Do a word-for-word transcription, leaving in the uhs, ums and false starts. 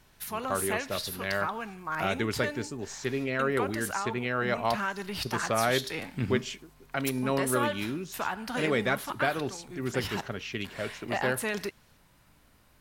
cardio stuff in there. Uh, there was like this little sitting area, weird sitting area off to the side, mm-hmm. which I mean no one really used. Anyway, that's that little. There was like this kind of shitty couch that was there.